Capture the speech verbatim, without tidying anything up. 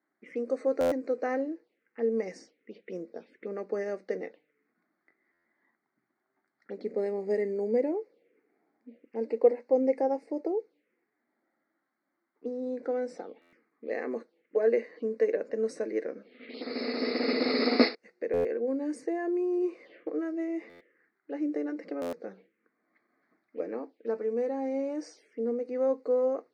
cinco fotos en total al mes distintas que uno puede obtener. Aquí podemos ver el número al que corresponde cada foto y comenzamos. Veamos cuáles integrantes nos salieron. Espero que alguna sea mi, una de las integrantes que me gustan. Bueno, la primera es, si no me equivoco,